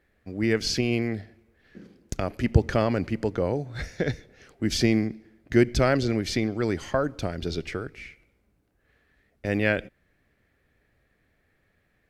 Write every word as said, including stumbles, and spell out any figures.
We have seen uh, people come and people go. We've seen good times and we've seen really hard times as a church. And yet,